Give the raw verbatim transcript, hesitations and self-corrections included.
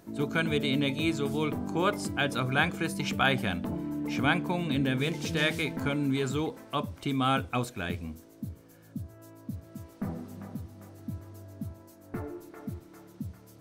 So können wir die Energie sowohl kurz- als auch langfristig speichern. Schwankungen in der Windstärke können wir so optimal ausgleichen.